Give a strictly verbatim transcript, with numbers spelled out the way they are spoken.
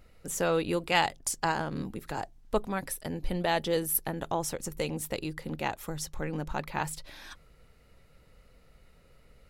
So you'll get, um, we've got bookmarks and pin badges and all sorts of things that you can get for supporting the podcast.